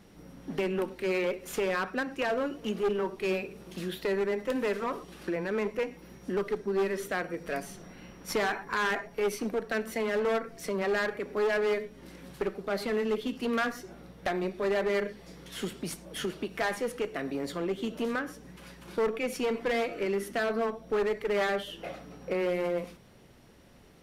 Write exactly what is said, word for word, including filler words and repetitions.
de lo que se ha planteado y de lo que, y usted debe entenderlo plenamente, lo que pudiera estar detrás. O sea, a, es importante señalar, señalar que puede haber preocupaciones legítimas, también puede haber suspicacias que también son legítimas, porque siempre el Estado puede crear eh,